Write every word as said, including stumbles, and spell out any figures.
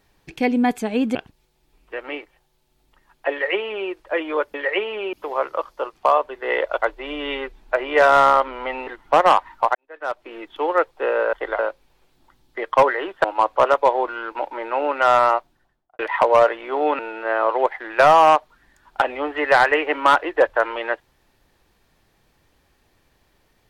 كلمة عيد. جميل. العيد أيوة العيد والأخت الفاضلة عزيز أيام من الفرح. وعندنا في سورة في قول عيسى وما طلبه المؤمنون الحواريون روح الله أن ينزل عليهم مائدة من